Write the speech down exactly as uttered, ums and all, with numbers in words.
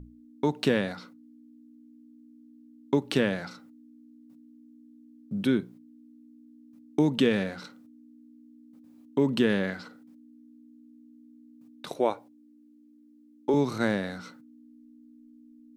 Au Caire. Au Caire. deux. Au Guerre. Au Guerre. trois. Horaire.